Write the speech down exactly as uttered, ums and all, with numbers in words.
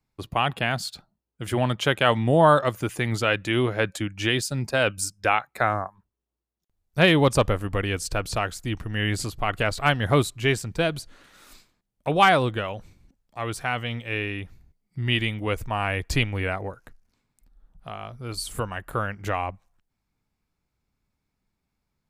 this podcast. If you want to check out more of the things I do, head to jason tebbs dot com. Hey, what's up, everybody? It's Tebbs Talks, the premier useless podcast. I'm your host, Jason Tebbs. A while ago, I was having a meeting with my team lead at work. Uh, this is for my current job.